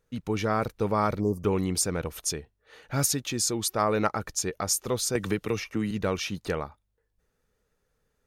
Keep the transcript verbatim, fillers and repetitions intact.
I požár továrny v Dolním Semerovci. Hasiči jsou stále na akci a z trosek vyprošťují další těla.